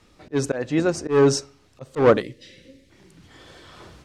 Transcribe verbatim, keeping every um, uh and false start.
is that Jesus is authority.